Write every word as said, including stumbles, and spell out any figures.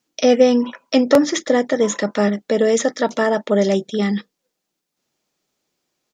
Eden entonces trata de escapar pero es atrapada por el haitiano.